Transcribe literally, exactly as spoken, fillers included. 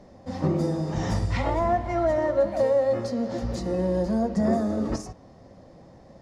Have you ever heard two turtle doves?